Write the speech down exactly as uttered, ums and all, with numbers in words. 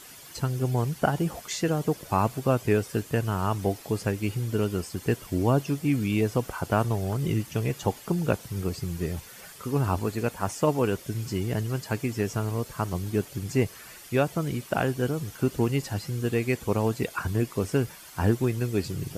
창금은 딸이 혹시라도 과부가 되었을 때나 먹고 살기 힘들어졌을 때 도와주기 위해서 받아놓은 일종의 적금 같은 것인데요. 그걸 아버지가 다 써버렸든지 아니면 자기 재산으로 다 넘겼든지 여하튼 이 딸들은 그 돈이 자신들에게 돌아오지 않을 것을 알고 있는 것입니다.